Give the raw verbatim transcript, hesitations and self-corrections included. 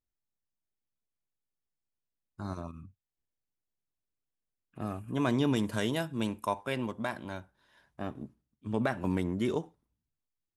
Ờ, ờ. Nhưng mà như mình thấy nhá, mình có quen một bạn là à, một bạn của mình đi Úc